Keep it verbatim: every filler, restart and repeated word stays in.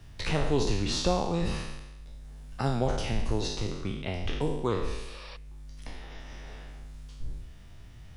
What chemicals did we start with? And what chemicals did we end up with?